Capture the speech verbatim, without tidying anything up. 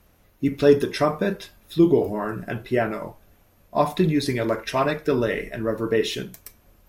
He played the trumpet, flugelhorn and piano, often using electronic delay and reverberation.